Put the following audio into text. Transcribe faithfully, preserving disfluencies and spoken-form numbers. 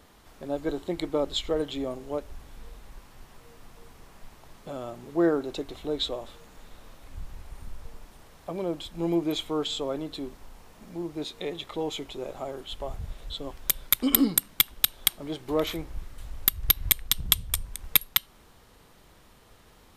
and I've got to think about the strategy on what um, where to take the flakes off. I'm going to remove this first, so I need to move this edge closer to that higher spot. So I'm just brushing.